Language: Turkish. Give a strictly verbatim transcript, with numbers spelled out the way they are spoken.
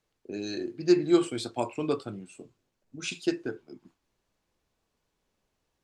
Eee, bir de biliyorsun, işte, patronu da tanıyorsun. Bu şirket de